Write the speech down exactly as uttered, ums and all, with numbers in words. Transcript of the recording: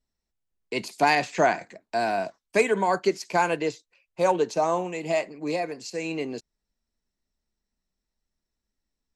it's fast track. Uh, feeder markets kind of just held its own. It hadn't. We haven't seen in the